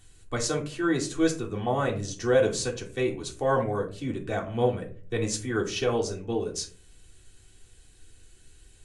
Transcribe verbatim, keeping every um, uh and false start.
By some curious twist of the mind, his dread of such a fate was far more acute at that moment than his fear of shells and bullets.